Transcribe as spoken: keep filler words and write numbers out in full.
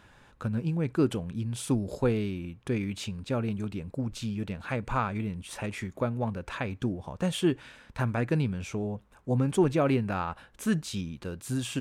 可能因为各种因素会对于请教练有点顾忌，有点害怕，有点采取观望的态度。但是坦白跟你们说，我们做教练的、啊、自己的姿势